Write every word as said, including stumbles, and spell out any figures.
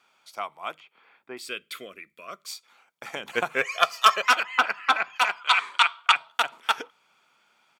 asked how much. They said twenty bucks. And I